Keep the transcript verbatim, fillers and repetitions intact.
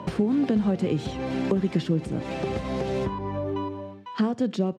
Ton bin heute ich, Ulrike Schulze. Harte Job